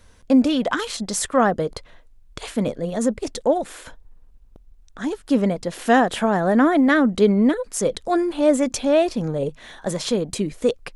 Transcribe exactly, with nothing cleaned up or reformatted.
Indeed, I should describe it definitely as a bit off. I have given it a fair trial, and I now denounce it unhesitatingly as a shade too thick.